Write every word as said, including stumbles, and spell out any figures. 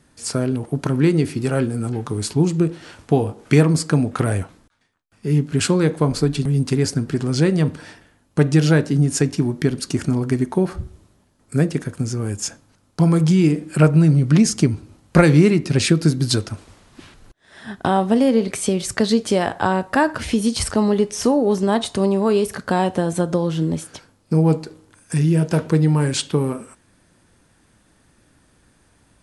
Специального управления Федеральной налоговой службы по Пермскому краю. И пришел я к вам с очень интересным предложением поддержать инициативу пермских налоговиков. Знаете, как называется? «Помоги родным и близким проверить расчеты с бюджетом». Валерий Алексеевич, скажите, а как физическому лицу узнать, что у него есть какая-то задолженность? Ну вот, я так понимаю, что